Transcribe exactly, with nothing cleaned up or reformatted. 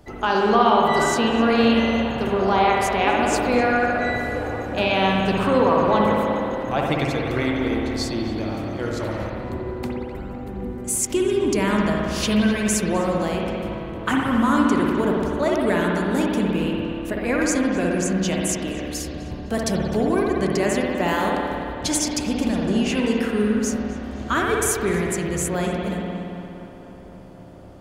I love the scenery, the relaxed atmosphere, and the crew are wonderful. I think it's a great way to see uh, Arizona. Skimming down the shimmering Saguaro Lake, I'm reminded of what a playground the lake can be for Arizona boaters and jet skiers. But to board the Desert Valve, just to take in a leisurely cruise, I'm experiencing this lake in a